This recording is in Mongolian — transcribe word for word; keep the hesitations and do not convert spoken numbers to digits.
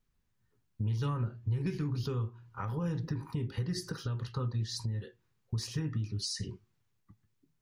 Милон нэг л өглөө агуу эрдэмтний Парис дахь лабораторид ирснээр хүслээ биелүүлсэн юм.